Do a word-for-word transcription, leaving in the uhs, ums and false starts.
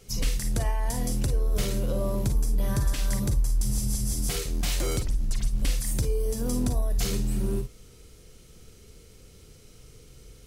Take back your own now. But still more to prove.